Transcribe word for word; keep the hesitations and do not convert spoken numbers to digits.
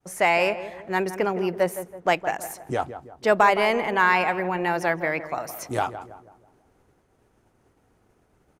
say, and I'm just going to leave this like this. Yeah. Joe Biden and I, everyone knows, are very close. Yeah.